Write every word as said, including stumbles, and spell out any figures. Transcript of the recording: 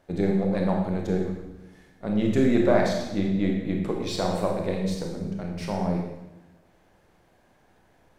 They're doing what they're not going to do. And you do your best, you, you, you put yourself up against them and, and try.